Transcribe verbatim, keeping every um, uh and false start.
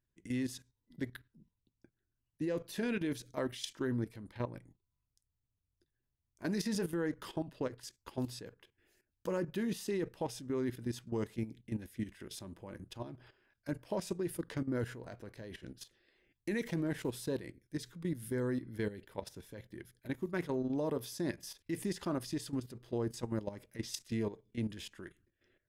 is the, the alternatives are extremely compelling. And this is a very complex concept, but I do see a possibility for this working in the future at some point in time, and possibly for commercial applications. In a commercial setting, this could be very, very cost effective, and it could make a lot of sense if this kind of system was deployed somewhere like a steel industry,